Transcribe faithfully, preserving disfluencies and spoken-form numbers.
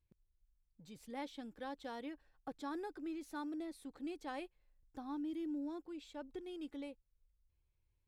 जिसलै शंकराचार्य अचानक मेरे सामनै सुखने च आए तां मेरे मुहां कोई शब्द नेईं निकले।